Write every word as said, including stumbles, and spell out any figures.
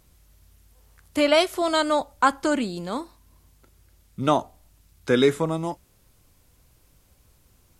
Telefonano a Torino? No, telefonano